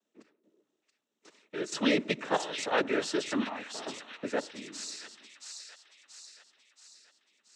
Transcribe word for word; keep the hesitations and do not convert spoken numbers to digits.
It's sweet because our dear sister Mars is at peace.